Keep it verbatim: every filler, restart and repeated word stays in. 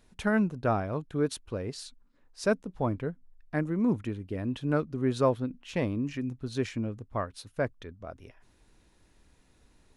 turned the dial to its place, set the pointer, and removed it again to note the resultant change in the position of the parts affected by the act.